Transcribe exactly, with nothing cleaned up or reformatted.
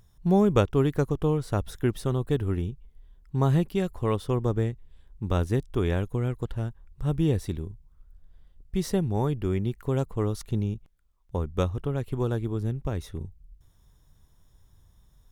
মই বাতৰি কাকতৰ ছাবস্ক্ৰিপশ্যনকে ধৰি মাহেকীয়া খৰচৰ বাবে বাজেট তৈয়াৰ কৰাৰ কথা ভাবি আছিলোঁ, পিছে মই দৈনিক কৰা খৰচখিনি অব্যাহত ৰাখিব লাগিব যেন পাইছোঁ।